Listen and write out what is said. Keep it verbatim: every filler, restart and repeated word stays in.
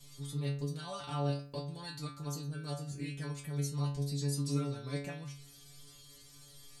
som nepoznala, ale od momentu, ako ma zoznámila so s jej kamoškami, som mala pocit, že sú to zrovna moje kamošky.